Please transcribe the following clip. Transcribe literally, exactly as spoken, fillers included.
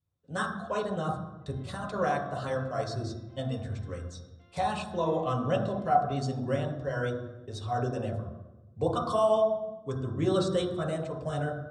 not quite enough to counteract the higher prices and interest rates. Cash flow on rental properties in Grand Prairie is harder than ever. Book a call with the Real Estate Financial Planner